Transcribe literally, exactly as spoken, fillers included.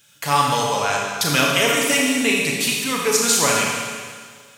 CommMobile app to mail everything you need to keep your business running.